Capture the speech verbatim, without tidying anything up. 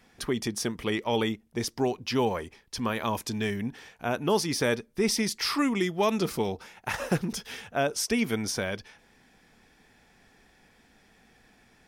tweeted simply, Ollie, this brought joy to my afternoon. Uh, Nozzy said, this is truly wonderful. And uh, Stephen said,